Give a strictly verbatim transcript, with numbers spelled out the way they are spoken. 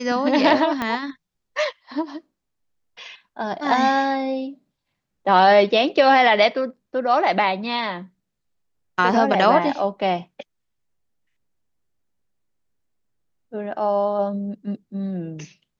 Đố dễ quá hả? Trời Ai, ơi. Trời ơi, chán chưa hay là để tôi tôi đố lại bà nha. Tôi à, đố thôi bà lại đố đi. bà. Ok. Tôi ôm ừm, ừm.